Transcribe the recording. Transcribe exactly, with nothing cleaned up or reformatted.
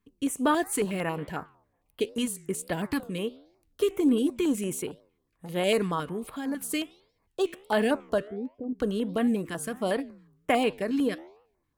इस बात से हैरान था कि इस स्टार्टअप ने कितनी तेजी से गैर मारूफ हालत से एक अरब पति कंपनी बनने का सफर तय कर लिया।